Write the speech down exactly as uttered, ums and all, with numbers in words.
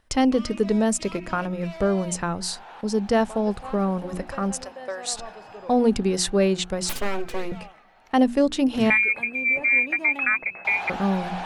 Tended to the domestic economy of Berwin's house was a deaf old crone with a constant thirst, only to be assuaged by strong drink, and a filching hand of her own.